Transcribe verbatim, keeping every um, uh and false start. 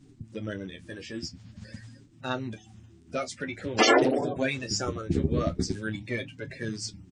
the moment it finishes. And that's pretty cool. I think the way this sound manager works is really good because